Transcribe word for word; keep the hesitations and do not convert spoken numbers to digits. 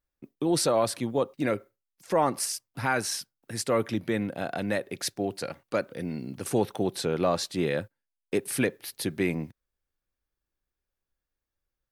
also ask you what, you know, France has historically been a, a net exporter, but in the fourth quarter last year, it flipped to being